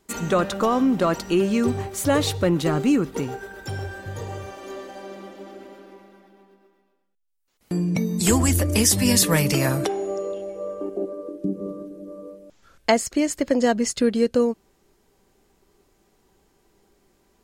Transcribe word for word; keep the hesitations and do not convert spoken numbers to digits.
Dot com dot A you slash Punjabi ਉੱਤੇ। You're with S B S Radio. S B S ਦੇ Punjabi studio ਤੋਂ